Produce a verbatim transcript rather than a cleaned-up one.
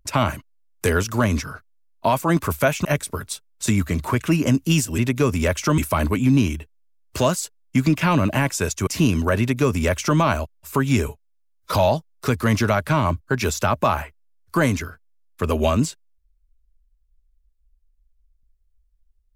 time, there's Grainger, offering professional experts so you can quickly and easily to go the extra mile to find what you need. Plus, you can count on access to a team ready to go the extra mile for you. Call, click Grainger dot com, or just stop by. Grainger, for the ones